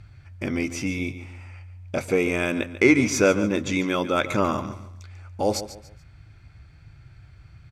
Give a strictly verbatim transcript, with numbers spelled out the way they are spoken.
M A T F A N eighty-seven at gmail dot com. Also